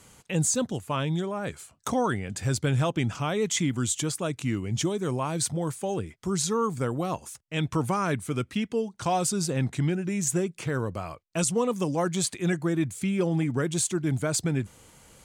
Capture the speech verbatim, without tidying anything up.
and simplifying your life. Corient has been helping high achievers just like you enjoy their lives more fully, preserve their wealth, and provide for the people, causes, and communities they care about. As one of the largest integrated fee-only registered investment